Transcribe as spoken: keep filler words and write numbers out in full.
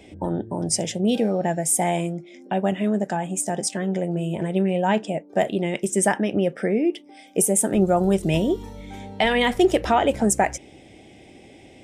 on, on social media or whatever saying, I went home with a guy, he started strangling me and I didn't really like it. But, you know, is, does that make me a prude? Is there something wrong with me? And I mean, I think it partly comes back to